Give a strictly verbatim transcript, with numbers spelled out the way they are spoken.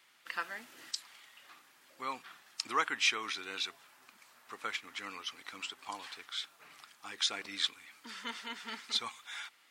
covering? Well, the record shows that as a professional journalist, when it comes to politics, I excite easily. So